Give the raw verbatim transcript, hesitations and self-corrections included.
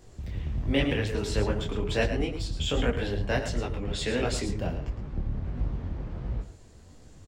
Membres dels següents grups ètnics són representats en la població de la ciutat.